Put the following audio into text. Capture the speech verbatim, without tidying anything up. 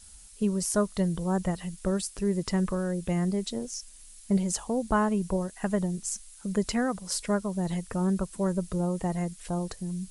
He was soaked in blood that had burst through the temporary bandages, and his whole body bore evidence of the terrible struggle that had gone before the blow that had felled him.